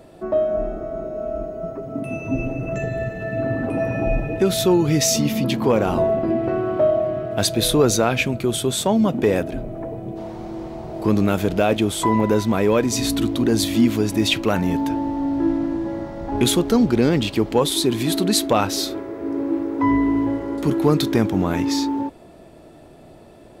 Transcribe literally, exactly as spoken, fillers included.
Eu sou o Recife de coral. As pessoas acham que eu sou só uma pedra, quando na verdade eu sou uma das maiores estruturas vivas deste planeta. Eu sou tão grande que eu posso ser visto do espaço. Por quanto tempo mais?